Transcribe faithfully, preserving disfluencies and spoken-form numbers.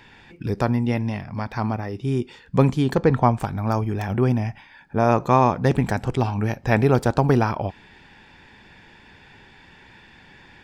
หรือตอนเย็นๆเนี่ยมาทำอะไรที่บางทีก็เป็นความฝันของเราอยู่แล้วด้วยนะแล้วก็ได้เป็นการทดลองด้วยแทนที่เราจะต้องไปลาออก